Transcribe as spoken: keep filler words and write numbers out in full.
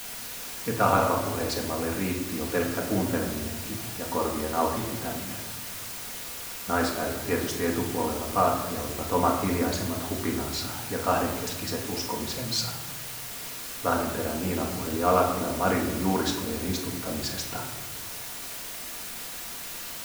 Ketä harvapuheisemmalle riitti jo pelkkä kuunteleminenkin ja korvien auki pitäminen. Naisväet tietysti etupuolella paattia olivat omat hiljaisemmat hupinansa ja kahdenkeskiset uskomisensa. Lahdenperän Niina puheli Alakylän Marinin juuriskojen istuttamisesta.